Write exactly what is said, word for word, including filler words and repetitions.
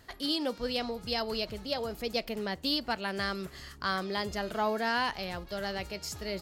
i no podíem obviar avui aquest dia, ho hem fet ja aquest matí parlant amb, amb l'Àngel Roure, eh, autora d'aquests tres